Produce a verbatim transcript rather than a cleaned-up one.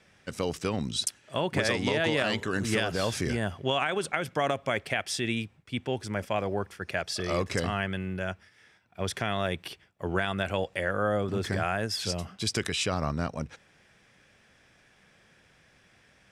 F O Films. Okay, was a local yeah, yeah. anchor in yes. Philadelphia. Yeah. Well, I was I was brought up by Cap City people because my father worked for Cap City okay. at the time, and uh, I was kind of like around that whole era of those okay. guys. So just, just took a shot on that one.